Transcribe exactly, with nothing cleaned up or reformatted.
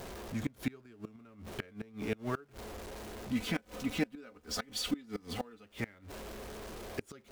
you can feel the aluminum bending inward. You can't you can't do that with this. I can squeeze it as hard as I can. It's like